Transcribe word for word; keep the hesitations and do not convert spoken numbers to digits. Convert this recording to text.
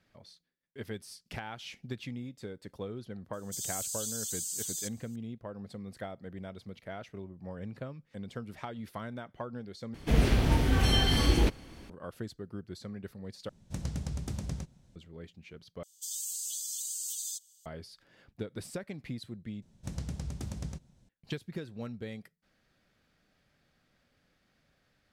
else. If it's cash that you need to to close, maybe partner with the cash partner. If it's if it's income you need, partner with someone that's got maybe not as much cash, but a little bit more income. And in terms of how you find that partner, there's so many. Our Facebook group, there's so many different ways to start those relationships. But the the second piece would be just because one bank